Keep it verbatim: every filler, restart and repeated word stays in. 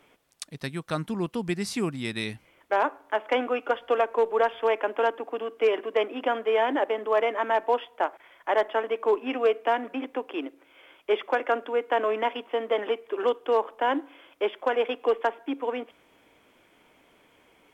Eta jo kantuloto bedezi hori ere? Ba, azkaingo ikastolako burasoek antolatuko dute elduden igandean abenduaren ama bosta, aratsaldeko hiruetan biltokin. Eskual kantuetan oinarritzen den loto hortan, eskualeriko zazpi provintzi